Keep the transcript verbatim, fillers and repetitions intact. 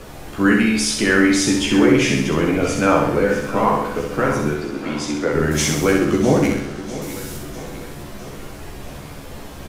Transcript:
Pretty scary situation. Joining us now, Laird Cronk, the president of the B C Federation of Labour. Good morning.